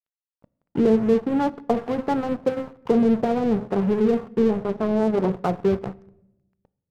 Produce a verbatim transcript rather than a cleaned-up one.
Los vecinos ocultamente comentaban las tragedias y las hazañas de los patriotas.